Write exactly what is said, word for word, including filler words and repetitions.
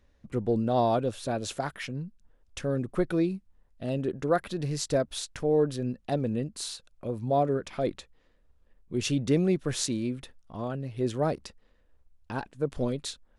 comfortable nod of satisfaction, turned quickly, and directed his steps towards an eminence of moderate height, which he dimly perceived on his right, at the point